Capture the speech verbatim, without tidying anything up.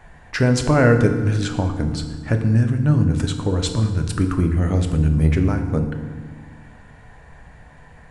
transpired that Missus Hawkins had never known of this correspondence between her husband and Major Lackland.